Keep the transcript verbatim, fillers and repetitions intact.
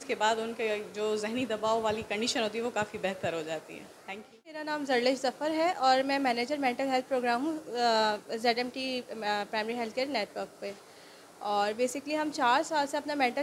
उसके बाद उनके जो जहनी दबाव वाली कंडीशन होती है वो काफ़ी बेहतर हो जाती है। Thank you. मेरा नाम जरलिश ज़फ़र है और मैं मैनेजर मेंटल हेल्थ प्रोग्राम हूँ Z M T primary health care network पे। और बेसिकली हम चार साल से अपना मेंटल